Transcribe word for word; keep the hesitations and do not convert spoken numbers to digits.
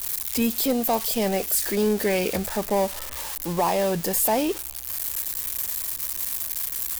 Deakin Volcanics green, gray, and purple rhyodacite.